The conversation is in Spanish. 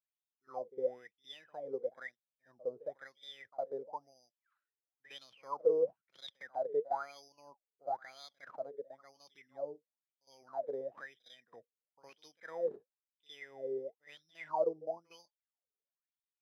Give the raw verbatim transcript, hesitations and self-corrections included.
lo que piensan y lo que creen. Entonces creo que es papel como de nosotros respetar que cada uno o cada persona que tenga una opinión o una creencia diferente. ¿O tú crees que es mejor un mundo